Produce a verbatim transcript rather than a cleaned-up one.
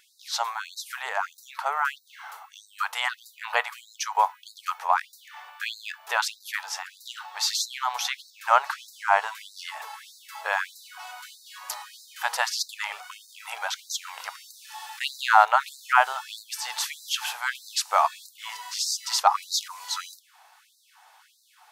som øh, selvfølgelig er en copyright, og det er en rigtig god YouTuber, der er godt på vej. Det er også en kvæld til, hvis I siger noget musik, non-copyrighted medie, øh, fantastisk kanal, en hel masse musik, I kan bruge. Men jeg er non-copyrighted, hvis det er tvivl, så selvfølgelig I spørger dem i de, de svarer, så